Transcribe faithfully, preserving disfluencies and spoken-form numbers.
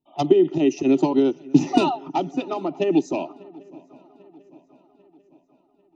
I'm being patient. It's all good. I'm sitting on my table saw.